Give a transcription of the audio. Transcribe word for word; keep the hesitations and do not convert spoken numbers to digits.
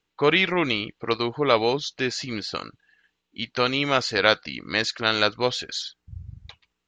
Cory Rooney produjo la voz de Simpson y Tony Maserati mezclan las voces.